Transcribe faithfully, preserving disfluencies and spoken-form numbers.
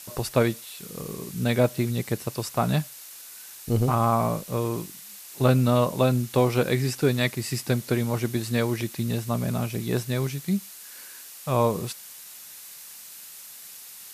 postaviť negatívne, keď sa to stane. Uh-huh. A len, len to, že existuje nejaký systém, ktorý môže byť zneužitý, neznamená, že je zneužitý.